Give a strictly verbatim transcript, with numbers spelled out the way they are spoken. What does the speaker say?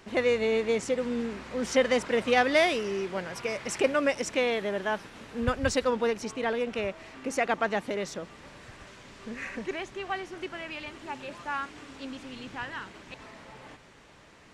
De, de, de ser un, un ser despreciable y bueno, es que, es que, no me, es que de verdad no, no sé cómo puede existir alguien que, que sea capaz de hacer eso. ¿Crees que igual es un tipo de violencia que está invisibilizada?